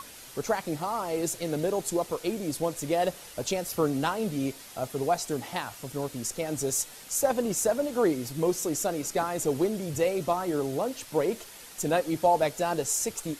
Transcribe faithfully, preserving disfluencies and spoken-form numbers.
We're tracking highs in the middle to upper eighties once again. A chance for ninety uh, for the western half of northeast Kansas. seventy-seven degrees, mostly sunny skies, a windy day by your lunch break. Tonight we fall back down to sixty-eight.